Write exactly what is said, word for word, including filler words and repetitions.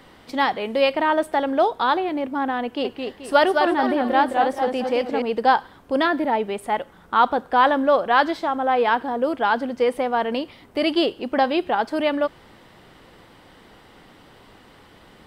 రెండు ఎకరాల స్థలంలో ఆలయ నిర్మాణానికి స్వరూపానందేంద్ర సరస్వతి చేతుల మీదుగా పునాది రాయి వేశారు. ఆపత్కాలంలో రాజశ్యామల యాగాలు రాజులు చేసేవారని, తిరిగి ఇప్పుడు అవి ప్రాచుర్యంలో